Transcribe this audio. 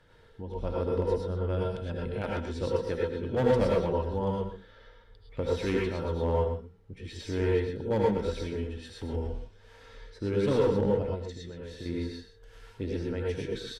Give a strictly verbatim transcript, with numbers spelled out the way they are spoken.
multiply by the bottom number, and then you add the results together. one times one is one, plus three times one, which is three, so one plus three, which is four. So the result of multiplying two matrices is the matrix